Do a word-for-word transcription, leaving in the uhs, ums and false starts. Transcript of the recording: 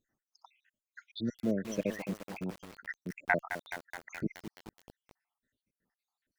more exciting things.